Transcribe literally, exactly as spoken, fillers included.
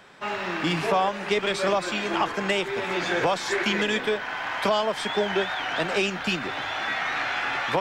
Die van Gebre Selassie in achtennegentig was tien minuten, twaalf seconden en één tiende.